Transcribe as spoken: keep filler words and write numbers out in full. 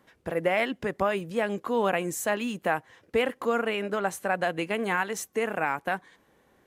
Predelpe, poi via ancora in salita percorrendo la strada Degagnale sterrata